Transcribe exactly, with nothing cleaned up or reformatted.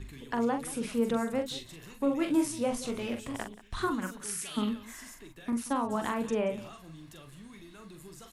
Alexei Fyodorovich were witness yesterday of that abominable scene and saw what I did.